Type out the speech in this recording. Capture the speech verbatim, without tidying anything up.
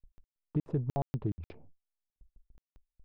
Disadvantage.